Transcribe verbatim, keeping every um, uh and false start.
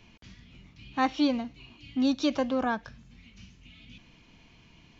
афина никита дурак